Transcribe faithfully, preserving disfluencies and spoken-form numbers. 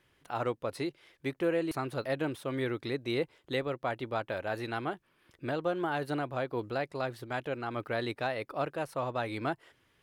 आरोपपछि भिक्टोरियाली सांसद एडम सोम्यरुकले दिए लेबर पार्टीबाट राजीनामा। मेलबर्नमा आयोजना भएको ब्ल्याक लाइभ्स म्याटर नामक र्यालीका एक अर्का सहभागीमा